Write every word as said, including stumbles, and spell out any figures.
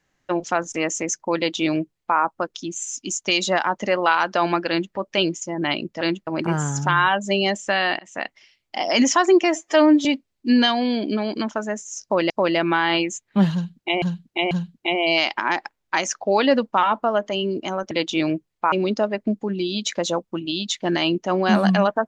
Então, fazer essa escolha de um papa que s- esteja atrelado a uma grande potência, né? Então, então, eles Ah, fazem essa, essa- eh, eles fazem questão de não, não, não fazer essa escolha, escolha, mas aham, é, a, a escolha do papa, ela tem, ela tem de um papa, tem muito a ver com política, geopolítica, né? Então, ela, ela uhum, tá